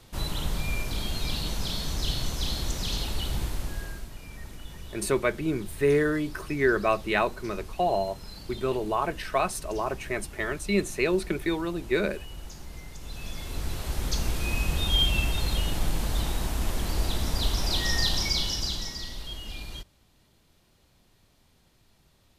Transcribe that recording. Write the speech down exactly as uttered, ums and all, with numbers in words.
And so by being very clear about the outcome of the call, we build a lot of trust, a lot of transparency, and sales can feel really good.